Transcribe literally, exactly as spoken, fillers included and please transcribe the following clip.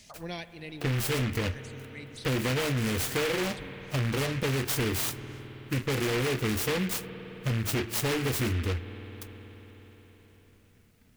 Concentra. El davant esquerre amb rampa d'accés i per la dreta i fons amb subsòl de finca.